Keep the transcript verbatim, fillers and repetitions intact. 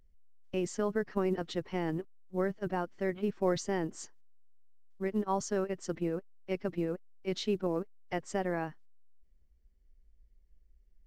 A silver coin of Japan, worth about thirty-four cents. Written also Itsubu, Ikabu, Ichibu, et cetera.